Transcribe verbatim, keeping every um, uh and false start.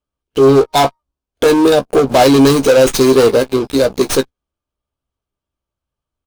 तो आप टेन में आपको बाय लेना ही ज़रा सही रहेगा, क्योंकि आप देख सकते